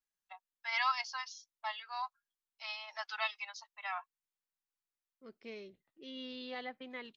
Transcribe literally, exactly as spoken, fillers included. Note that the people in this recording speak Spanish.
pero eso es algo eh, natural que no se esperaba. Ok, y a la final,